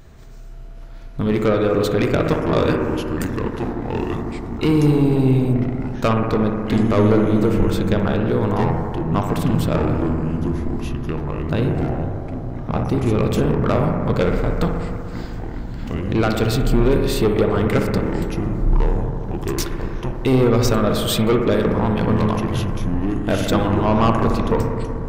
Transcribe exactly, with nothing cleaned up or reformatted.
Non mi ricordo di averlo scaricato, vabbè. Scaricato, vabbè. E intanto metto in pausa il video, forse che è meglio o no? No, forse non serve. Forse che è meglio. Dai, avanti, più veloce, bravo, ok, perfetto. Il launcher si chiude, si avvia Minecraft. Bravo, ok, perfetto. E basta andare su single player, mamma mia quando no. Eh, facciamo una nuova mappa tipo